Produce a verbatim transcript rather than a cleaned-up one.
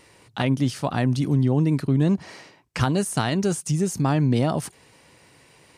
eigentlich vor allem die Union, den Grünen. Kann es sein, dass dieses Mal mehr auf